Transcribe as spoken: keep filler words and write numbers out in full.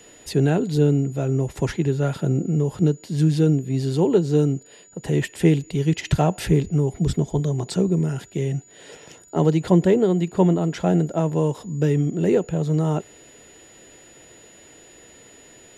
sind, weil noch verschiedene Sachen noch nicht so sind, wie sie sollen sind. Das heißt, fehlt, die richtige Strafe fehlt noch, muss noch unter mal zugemacht gehen. Aber die Container, die kommen anscheinend auch beim Lehrpersonal